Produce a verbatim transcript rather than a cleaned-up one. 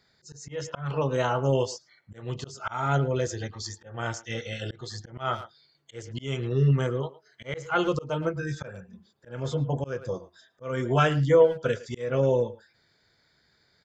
Entonces sí están rodeados de muchos árboles, el ecosistema, es- eh, el ecosistema es bien húmedo, es algo totalmente diferente. Tenemos un poco de todo, pero igual yo prefiero